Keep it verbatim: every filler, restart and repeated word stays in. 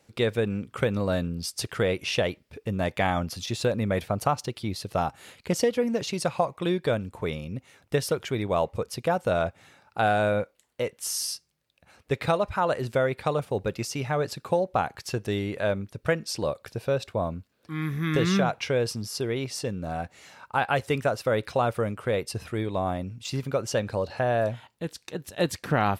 given crinolines to create shape in their gowns, and she certainly made fantastic use of that. Considering that she's a hot glue gun queen, this looks really well put together. Uh, it's the colour palette is very colourful, but you see how it's a callback to the um, the Prince look, the first one. Mm-hmm. There's Chartreuse and cerise in there. I, I think that's very clever and creates a through line. She's even got the same coloured hair. It's it's it's craft.